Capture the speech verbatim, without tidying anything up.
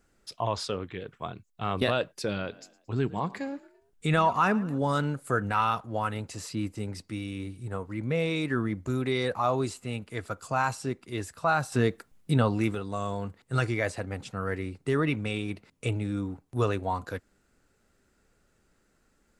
It's also a good one. Um, yeah. But uh, Willy Wonka? You know, I'm one for not wanting to see things be, you know, remade or rebooted. I always think if a classic is classic, you know, leave it alone. And like you guys had mentioned already, they already made a new Willy Wonka.